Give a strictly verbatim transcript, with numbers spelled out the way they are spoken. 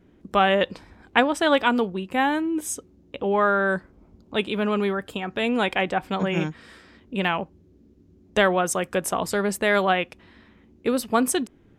But I will say, like, on the weekends or, like, even when we were camping, like, I definitely, mm-hmm. you know, there was, like, good cell service there. Like, it was once a